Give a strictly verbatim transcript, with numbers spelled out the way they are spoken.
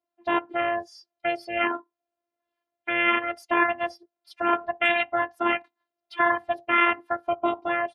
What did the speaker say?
Top News, J C L. And it's starting this strong debate where it's like turf is bad for football players.